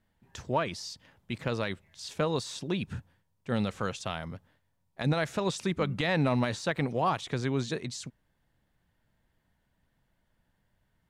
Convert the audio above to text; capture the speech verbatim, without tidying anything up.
twice because I fell asleep during the first time. And then I fell asleep again on my second watch because it was just, it's